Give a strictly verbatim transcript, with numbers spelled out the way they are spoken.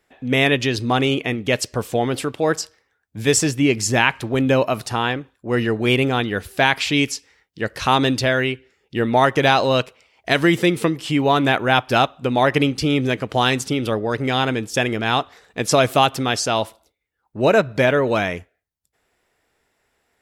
manages money and gets performance reports, this is the exact window of time where you're waiting on your fact sheets, your commentary, your market outlook, everything from Q one that wrapped up. The marketing teams and compliance teams are working on them and sending them out. And so I thought to myself, what a better way